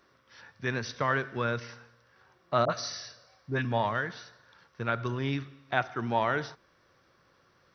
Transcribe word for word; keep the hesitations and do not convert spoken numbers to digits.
Then it started with us, then Mars. Then I believe after Mars,